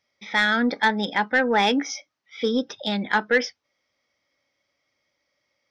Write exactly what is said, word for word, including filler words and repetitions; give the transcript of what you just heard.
Found on the upper legs, feet, and upper